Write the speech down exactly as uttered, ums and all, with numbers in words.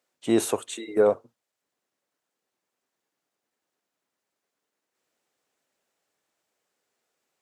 qui est sorti euh,